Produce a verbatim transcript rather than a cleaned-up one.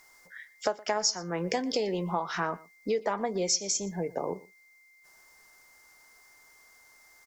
佛教陳榮根紀念學校要搭乜嘢車先去到？